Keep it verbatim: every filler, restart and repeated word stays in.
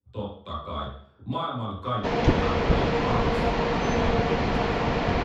Totta kai. Maailman kaikki.